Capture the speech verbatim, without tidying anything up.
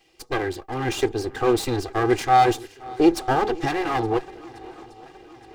It's better as ownership, as a co-scene, as arbitrage. It's all dependent on what